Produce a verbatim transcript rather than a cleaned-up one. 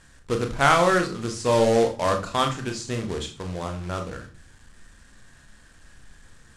but the powers of the soul are contradistinguished from one another.